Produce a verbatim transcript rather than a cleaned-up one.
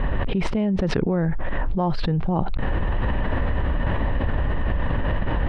He stands, as it were, lost in thought.